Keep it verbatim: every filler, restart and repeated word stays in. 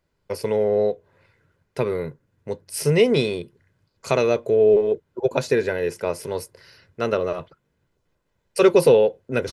その、多分、もう常に体こう動かしてるじゃないですか。その、なんだろうな。それこそ、なんか